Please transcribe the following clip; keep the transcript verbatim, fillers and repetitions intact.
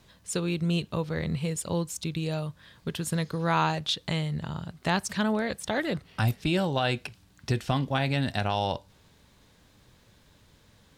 So we'd meet over in his old studio, which was in a garage, and uh, that's kind of where it started. I feel like, did Funk Wagon at all